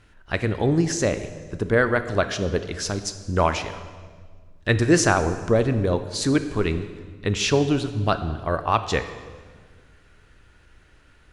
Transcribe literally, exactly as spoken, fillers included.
I can only say that the bare recollection of it excites nausea. And to this hour, bread and milk, suet pudding, and shoulders of mutton are object